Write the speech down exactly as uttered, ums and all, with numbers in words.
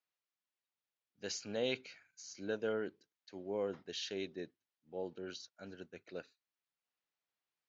The snake slithered toward the shaded boulders under the cliff.